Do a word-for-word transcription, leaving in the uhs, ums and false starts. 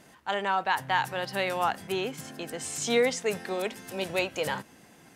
I don't know about that, but I'll tell you what, this is a seriously good midweek dinner.